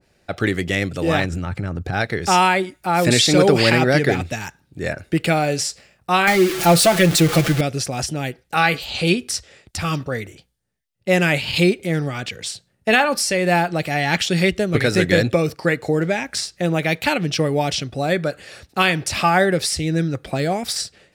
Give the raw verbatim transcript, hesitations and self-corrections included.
a pretty big game, but the yeah. Lions knocking out the Packers. I, I finishing was so with the winning happy record. About that. Yeah. Because I, I was talking to a couple people about this last night. I hate Tom Brady and I hate Aaron Rodgers. And I don't say that like I actually hate them. Like because I think they're, they're both great quarterbacks. And like I kind of enjoy watching them play, but I am tired of seeing them in the playoffs